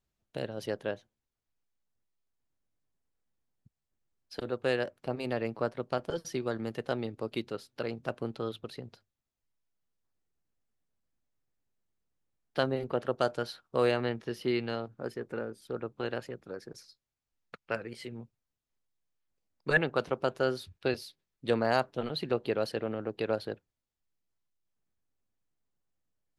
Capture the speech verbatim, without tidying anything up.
pero hacia atrás. Solo poder caminar en cuatro patas, igualmente también poquitos, treinta punto dos por ciento. También cuatro patas, obviamente sí, no, hacia atrás, solo poder hacia atrás es rarísimo. Bueno, en cuatro patas, pues yo me adapto, ¿no? Si lo quiero hacer o no lo quiero hacer.